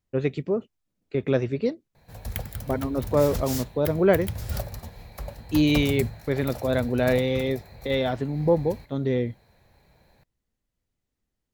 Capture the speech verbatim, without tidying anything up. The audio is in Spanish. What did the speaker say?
Los equipos que clasifiquen van a unos, a unos cuadrangulares y pues en los cuadrangulares eh, hacen un bombo donde